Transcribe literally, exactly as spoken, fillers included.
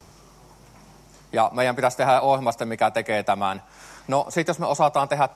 Ja meidän pitäisi tehdä ohjelmasta, mikä tekee tämän. No sit jos me osataan tehdä